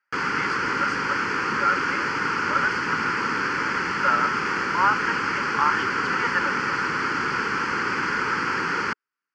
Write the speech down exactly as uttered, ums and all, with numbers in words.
वाकई आश्चर्यजनक है।